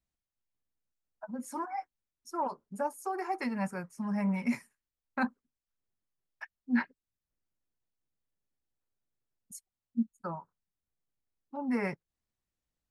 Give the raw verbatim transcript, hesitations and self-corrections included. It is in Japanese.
あその辺、そう、雑草で生えてるじゃないですか、その辺に。そう。なんで、